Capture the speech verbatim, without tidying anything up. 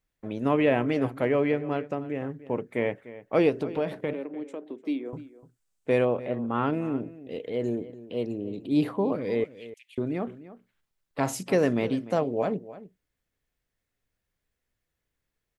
mi novia y a mí nos cayó bien mal también, porque, oye, tú puedes querer mucho a tu tío, pero el man, eh, el, el hijo, eh, Junior, casi que demerita a Walt.